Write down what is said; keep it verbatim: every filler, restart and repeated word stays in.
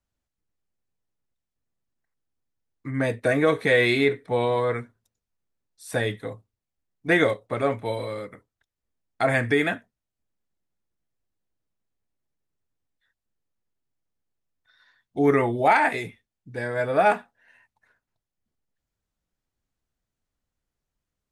Me tengo que ir por Seiko. Digo, perdón, por Argentina. Uruguay, de verdad.